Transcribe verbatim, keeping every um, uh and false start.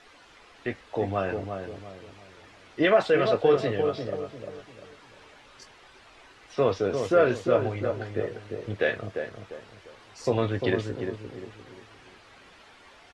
結構前の。いました、いました、高知にいました。そうです、スアレスはもういなくて、みたいな。その時期です。